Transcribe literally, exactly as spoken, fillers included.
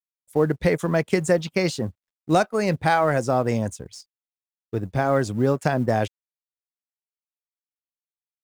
afford to pay for my kids' education? Luckily, Empower has all the answers. With Empower's real-time dashboard,